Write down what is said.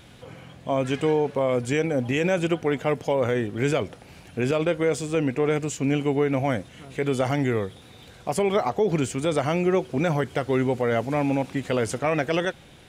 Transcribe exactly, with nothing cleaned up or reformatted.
যেটো G N D N A যেটো পৰীক্ষাৰ হেৰি ৰিজাল্ট ৰিজাল্টে কৈ আছে যে মৃতদেহটো সুনীল গগৈ নহয় সেইটো জাহাংগীৰৰ আচলতে আকৌ সুধিছোঁ যে জাহাংগীৰক কোনে হত্যা কৰিব পাৰে আপোনাৰ মনত কি খেলাইছে কাৰণ একেলগে